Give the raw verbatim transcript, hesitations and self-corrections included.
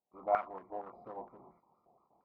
So that was borosilicate.